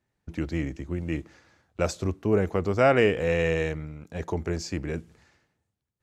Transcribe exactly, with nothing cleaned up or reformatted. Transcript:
utility, quindi la struttura in quanto tale è, è comprensibile.